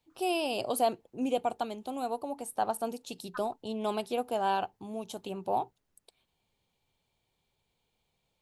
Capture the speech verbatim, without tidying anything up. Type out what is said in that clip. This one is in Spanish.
que, o sea, mi departamento nuevo como que está bastante chiquito y no me quiero quedar mucho tiempo.